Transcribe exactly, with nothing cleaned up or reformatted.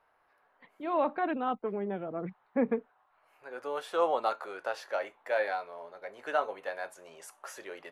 ようわかるなと思いながら。なんかどうしようもなく確か一回あのなんか肉団子みたいなやつに薬を入れ